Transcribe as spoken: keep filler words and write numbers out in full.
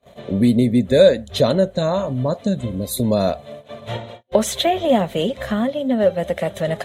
විනිවිද ජනතා මත විමසුම. ඔස්ට්‍රේලියාවේ කාලීනව වැදගත් වන